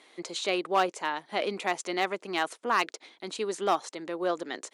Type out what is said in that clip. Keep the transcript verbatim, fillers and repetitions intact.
to shade whiter, her interest in everything else flagged, and she was lost in bewilderment.